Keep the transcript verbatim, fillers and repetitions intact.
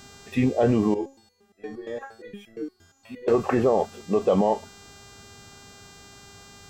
estime à nouveau les maires et ceux qui les représentent, notamment